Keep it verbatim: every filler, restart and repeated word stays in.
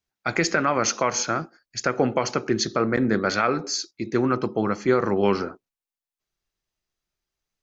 Aquesta nova escorça està composta principalment de basalts i té una topografia rugosa.